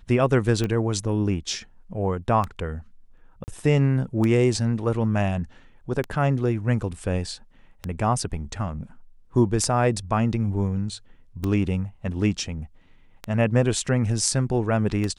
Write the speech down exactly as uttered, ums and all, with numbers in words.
The other visitor was the leech, or doctor, a thin, weazened little man with a kindly, wrinkled face and a gossiping tongue, who, besides binding wounds, bleeding, and leeching, and administering his simple remedies